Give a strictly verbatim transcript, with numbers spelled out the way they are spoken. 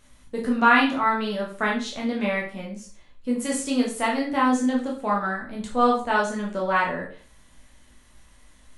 The combined army of French and Americans, consisting of seven thousand of the former and twelve thousand of the latter,